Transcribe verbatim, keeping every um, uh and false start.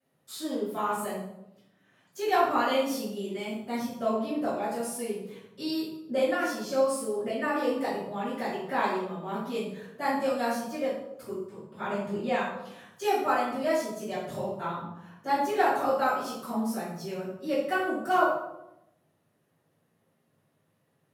事发生。即条看链是银的，但是镀金镀甲足水。伊链仔是小事，链仔你用家己换，你家己介意嘛无要紧。但重要是即个推拍链推仔，即个拍链推仔是一粒土豆，但即粒土豆伊是空悬石，伊会敢有够